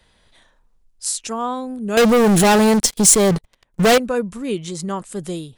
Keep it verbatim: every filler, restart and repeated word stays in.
Strong, noble and valiant, he said, Rainbow Bridge is not for thee.